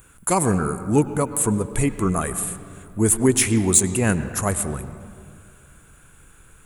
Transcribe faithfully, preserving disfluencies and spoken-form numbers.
Governor looked up from the paper knife with which he was again trifling.